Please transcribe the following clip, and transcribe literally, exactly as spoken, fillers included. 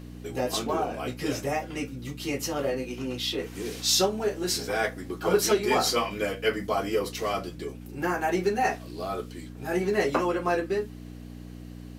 They That's why, like because that. that nigga, you can't tell that nigga he ain't shit. Yeah. Somewhere, listen. Exactly, because he did why. something that everybody else tried to do. Nah, not even that. A lot of people. Not even that. You know what it might have been?